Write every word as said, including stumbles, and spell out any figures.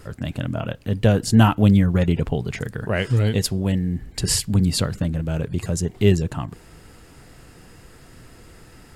start thinking about it. It does it's not when you're ready to pull the trigger. Right, right. It's when to when you start thinking about it because it is a conversation.